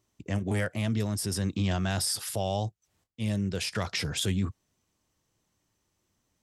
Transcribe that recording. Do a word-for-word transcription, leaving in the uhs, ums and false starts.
and where ambulances and E M S fall in the structure. So you